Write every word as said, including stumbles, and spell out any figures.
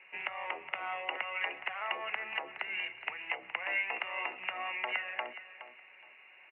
rolling down in the deep when your brain goes numb, yeah.